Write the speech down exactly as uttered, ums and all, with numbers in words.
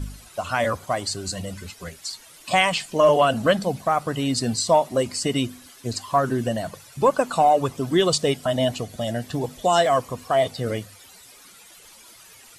the higher prices and interest rates. Cash flow on rental properties in Salt Lake City is harder than ever. Book a call with the Real Estate Financial Planner to apply our proprietary